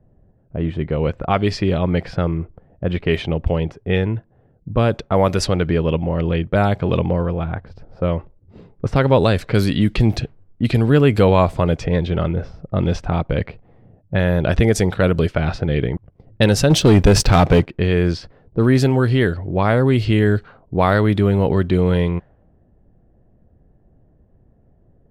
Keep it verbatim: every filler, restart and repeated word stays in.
I usually go with. Obviously, I'll mix some educational points in, but I want this one to be a little more laid back, a little more relaxed. So let's talk about life, because you can t- you can really go off on a tangent on this on this topic, and I think it's incredibly fascinating. And essentially, this topic is the reason we're here. Why are we here? Why are we doing what we're doing?